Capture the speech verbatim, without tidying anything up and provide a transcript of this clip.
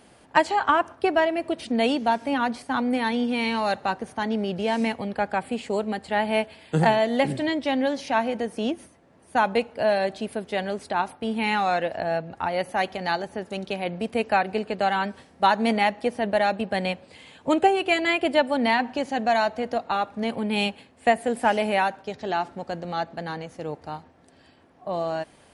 अच्छा, आपके बारे में कुछ नई बातें आज सामने आई हैं और पाकिस्तानी मीडिया में उनका काफी शोर मच रहा है। लेफ्टिनेंट जनरल शाहिद अजीज साबिक चीफ ऑफ जनरल स्टाफ भी हैं और आईएसआई के एनालिसिस विंग के हेड भी थे कारगिल के दौरान, बाद में नैब के सरबराह भी बने। उनका ये कहना है कि जब वो नैब के सरबराह थे तो आपने उन्हें फैसल सालेह हयात के खिलाफ मुकदमात बनाने से रोका और